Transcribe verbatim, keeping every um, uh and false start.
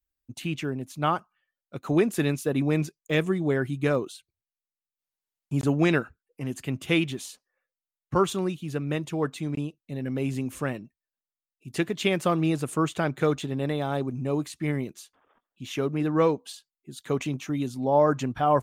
and teacher, and it's not a coincidence that he wins everywhere he goes. He's a winner, and it's contagious. Personally, he's a mentor to me and an amazing friend. He took a chance on me as a first-time coach at an N A I A with no experience. He showed me the ropes. His coaching tree is large and powerful.